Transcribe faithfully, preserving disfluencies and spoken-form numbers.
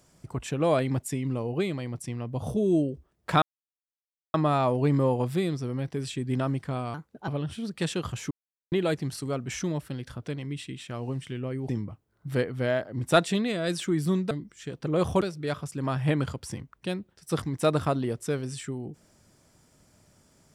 בדיקות שלו, האם מציעים להורים, האם מציעים לבחור, כמה ההורים מעורבים, זה באמת איזושהי דינמיקה, אבל אני חושב שזה קשר חשוב. אני לא הייתי מסוגל בשום אופן להתחתן עם מישהי שההורים שלי לא היו עושים בה. ומצד שני, היה איזשהו איזון דם שאתה לא יכול לס ביחס למה הם מחפשים, כן? אתה צריך מצד אחד לייצב איזשהו